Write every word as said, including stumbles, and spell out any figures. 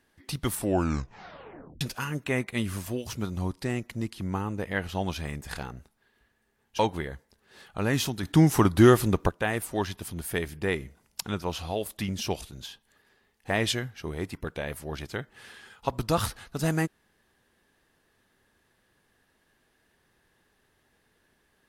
type voor je. Je het aankijkt en je vervolgens met een hotel knik je maanden ergens anders heen te gaan. Ook weer. Alleen stond ik toen voor de deur van de partijvoorzitter van de V V D. En het was half tien 's ochtends. Keizer, zo heet die partijvoorzitter, had bedacht dat hij mijn